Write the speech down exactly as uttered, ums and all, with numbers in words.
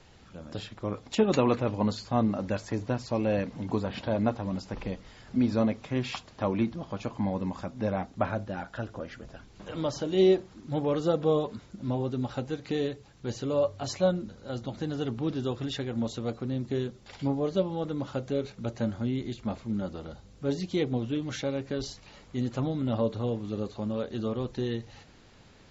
تشکر. چرا دولت افغانستان در سیزده سال گذشته نتوانسته که میزان کشت، تولید و قاچاق مواد مخدر به حد اقل کاهش بده؟ مسئله مبارزه با مواد مخدر که به اصطلاح اصلا از نقطه نظر بود داخلیش اگر محاسبه کنیم که مبارزه با مواد مخدر به تنهایی هیچ مفهوم نداره. برای که یک موضوع مشترک است، یعنی تمام نهادها، وزارتخانه، ادارات